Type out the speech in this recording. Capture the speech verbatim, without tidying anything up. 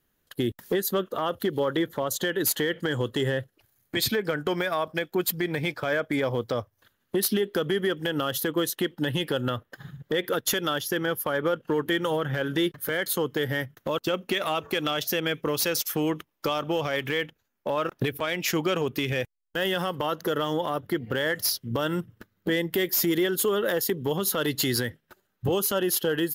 की। इस वक्त आपकी बॉडी फास्टेड स्टेट में होती है। पिछले घंटों में आपने कुछ भी नहीं खाया पिया होता, इसलिए कभी भी अपने नाश्ते को स्किप नहीं करना। एक अच्छे नाश्ते में फाइबर, प्रोटीन और हेल्दी फैट्स होते हैं, और जबकि आपके नाश्ते में प्रोसेस्ड फूड, कार्बोहाइड्रेट और रिफाइंड शुगर होती है। मैं यहाँ बात कर रहा हूँ आपकी ब्रेड्स, बन, पेनकेक, सीरियल्स और ऐसी बहुत सारी चीज़ें। बहुत सारी स्टडीज़